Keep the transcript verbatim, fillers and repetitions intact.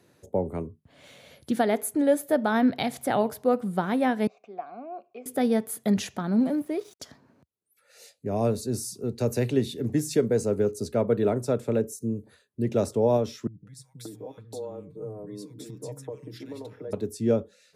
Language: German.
aufbauen kann. Die Verletztenliste beim F C Augsburg war ja recht lang. Ist da jetzt Entspannung in Sicht? Ja, es ist äh, tatsächlich ein bisschen besser wird es. Es gab ja die Langzeitverletzten, Niklas Dorsch, hat jetzt hier